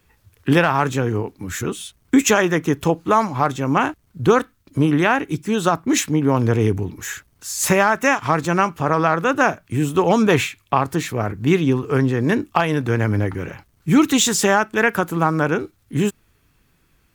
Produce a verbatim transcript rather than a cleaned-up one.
lira harcıyormuşuz. üç aydaki toplam harcama dört milyar iki yüz altmış milyon lirayı bulmuş. Seyahate harcanan paralarda da yüzde on beş artış var bir yıl öncenin aynı dönemine göre. Yurt içi seyahatlere katılanların